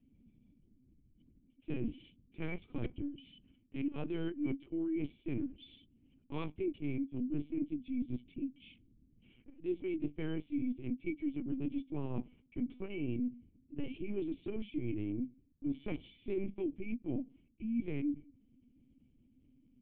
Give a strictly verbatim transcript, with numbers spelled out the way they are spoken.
Since tax collectors and other notorious sinners often came to listen to Jesus teach, this made the Pharisees and teachers of religious law complain that he was associating with such sinful people, even